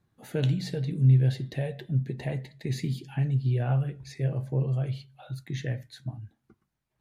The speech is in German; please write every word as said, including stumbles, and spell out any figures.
verließ er die Universität und betätigte sich einige Jahre sehr erfolgreich als Geschäftsmann.